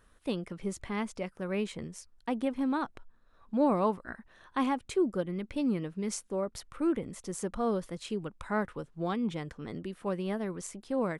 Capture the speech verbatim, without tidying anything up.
Think of his past declarations. I give him up. Moreover, I have too good an opinion of Miss Thorpe's prudence to suppose that she would part with one gentleman before the other was secured.